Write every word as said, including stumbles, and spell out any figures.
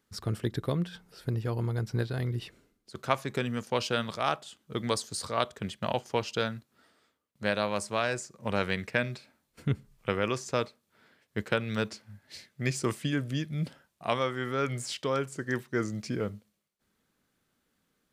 es Konflikte kommt. Das finde ich auch immer ganz nett eigentlich. So Kaffee könnte ich mir vorstellen, Rad, irgendwas fürs Rad könnte ich mir auch vorstellen. Wer da was weiß oder wen kennt oder wer Lust hat. Wir können mit nicht so viel bieten, aber wir werden es stolz repräsentieren.